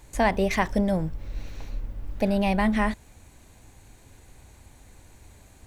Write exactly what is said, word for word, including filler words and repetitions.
สวัสดีค่ะคุณหนุ่มเป็นยังไงบ้างคะ